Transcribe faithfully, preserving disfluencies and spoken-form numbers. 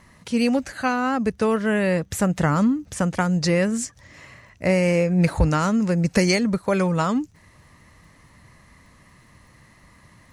מכירים אותך בתור פסנתרן, פסנתרן ג'אז, מכונן ומטייל בכל העולם.